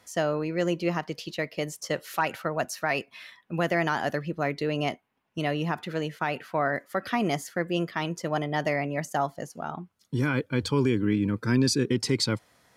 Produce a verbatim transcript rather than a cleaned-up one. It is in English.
So we really do have to teach our kids to fight for what's right, whether or not other people are doing it. You know, you have to really fight for for kindness, for being kind to one another and yourself as well. Yeah, I, I totally agree. You know, kindness, it, it takes effort.